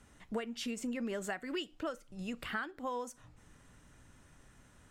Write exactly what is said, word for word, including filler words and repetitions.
when choosing your meals every week. Plus, you can pause